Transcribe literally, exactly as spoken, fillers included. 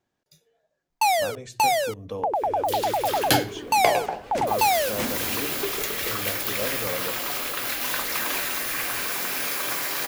Bannister fundó el American Television Authority en la ciudad de Nueva York.